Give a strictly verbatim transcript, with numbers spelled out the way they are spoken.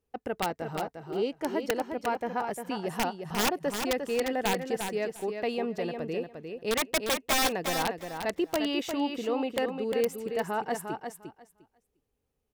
जलप्रपातः एकः जलप्रपातः अस्ति यः भारतस्य केरळराज्यस्य कोट्टयम् जनपदे एरट्टपेट्टा नगरात् कतिपयेषु किलोमीटर् दूरे स्थितः अस्ति।